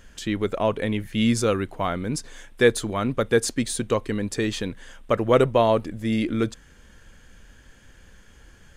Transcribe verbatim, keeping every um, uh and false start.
without any visa requirements. That's one, but that speaks to documentation. But what about the